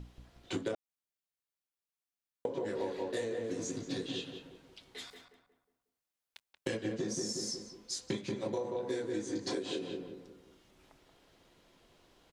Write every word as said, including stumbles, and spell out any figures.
to visitation. And it is speaking about their visitation.